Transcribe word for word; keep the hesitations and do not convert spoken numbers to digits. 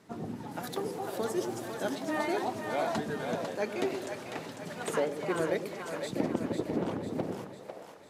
Achtung, Vorsicht. Darf ich das mal? Ja, bitte. Danke. So, geh mal weg.